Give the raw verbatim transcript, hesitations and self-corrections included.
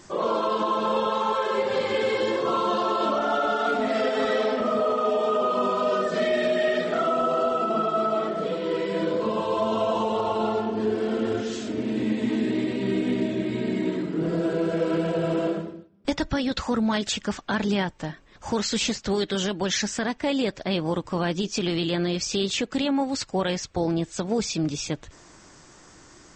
Это поет хор мальчиков «Орлята». Хор существует уже больше сорока лет, а его руководителю Велену Евсеевичу Кремову скоро исполнится восемьдесят.